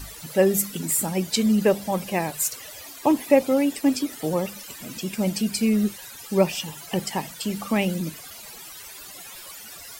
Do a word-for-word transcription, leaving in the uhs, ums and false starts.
Those Inside Geneva podcast. On February twenty-fourth, twenty twenty-two, Russia attacked Ukraine.